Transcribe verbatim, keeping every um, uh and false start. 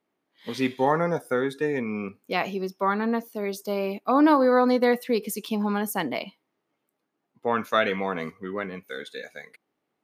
Was he born on a Thursday? And yeah, he was born on a Thursday. Oh, no, we were only there three because he came home on a Sunday. Born Friday morning. We went in Thursday, I think.